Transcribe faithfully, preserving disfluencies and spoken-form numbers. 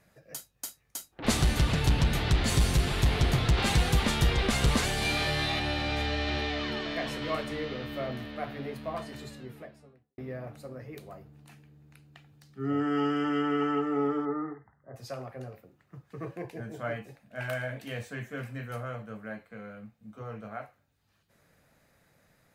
Okay, so the idea of um, wrapping these bars is just to reflect some of the, uh, some of the heat away. And to sound like an elephant. That's right. Uh, yeah, so if you've never heard of like uh, gold wrap,